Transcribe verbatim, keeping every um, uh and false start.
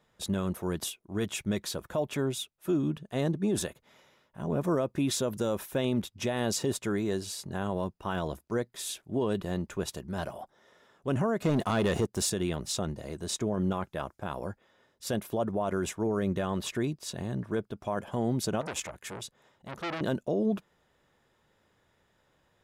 is known for its rich mix of cultures, food, and music. However, a piece of the famed jazz history is now a pile of bricks, wood, and twisted metal. When Hurricane Ida hit the city on Sunday, the storm knocked out power, sent floodwaters roaring down streets, and ripped apart homes and other structures, including an old